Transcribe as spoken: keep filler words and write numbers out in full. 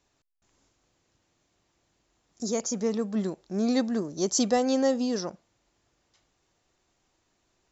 я тебя люблю не люблю я тебя ненавижу